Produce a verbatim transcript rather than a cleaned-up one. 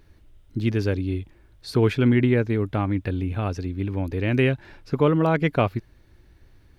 ਜਿਹਦੇ ਜ਼ਰੀਏ social media 'ਤੇ ਉਹ ਟਾਵੀਂ ਟੱਲੀ ਹਾਜ਼ਰੀ ਵੀ ਲਵਾਉਂਦੇ ਰਹਿੰਦੇ ਆ। ਸੋ ਕੁੱਲ ਮਿਲਾ ਕੇ ਕਾਫੀ